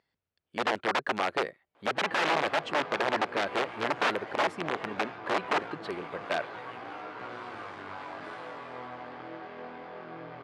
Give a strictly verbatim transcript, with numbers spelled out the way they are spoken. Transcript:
இதன் தொடக்கமாக எதிர்கால நகைச்சுவை படங்களுக்காக எழுத்தாளர் கிராசி மோகனுடன் கைகோர்த்து செயல்பட்டார்.